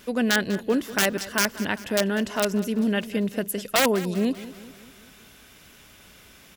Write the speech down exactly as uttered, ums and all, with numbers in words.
sogenannten Grundfreibetrag von aktuell neuntausendsiebenhundertvierundvierzig Euro liegen,